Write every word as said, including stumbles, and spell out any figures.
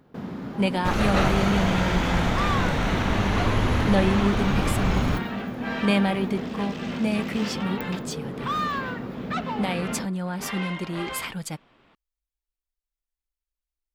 내가 여호와의 명령을 너희 모든 백성들아 내 말을 듣고 내 근심을 볼지어다. 나의 처녀와 소년들이 사로잡